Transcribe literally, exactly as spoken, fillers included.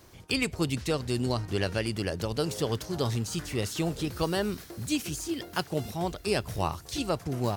Et les producteurs de noix de la vallée de la Dordogne se retrouvent dans une situation qui est quand même difficile à comprendre et à croire. Qui va pouvoir